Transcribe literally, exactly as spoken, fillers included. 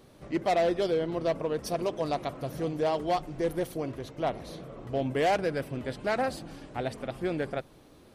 Y para ello debemos de aprovecharlo con la captación de agua desde fuentes claras. Bombear desde fuentes claras a la extracción de tratamiento.